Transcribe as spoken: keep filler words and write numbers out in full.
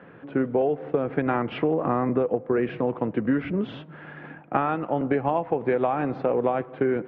to both uh, financial and uh, operational contributions. And on behalf of the Alliance, I would like to